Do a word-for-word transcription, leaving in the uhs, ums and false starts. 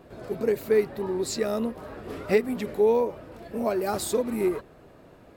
O prefeito Luciano reivindicou um olhar sobre